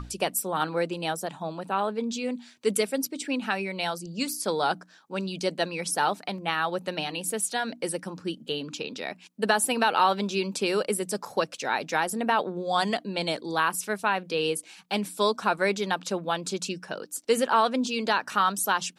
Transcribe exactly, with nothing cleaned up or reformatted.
to get salon-worthy nails at home with Olive and June, the difference between how your nails used to look when you did them yourself and now with the Mani system is a complete game changer. The best thing about Olive and June too is it's a quick dry. Dries in about one minute, lasts for five days, and full coverage in up to one to two coats. Visit olive and june dot com slash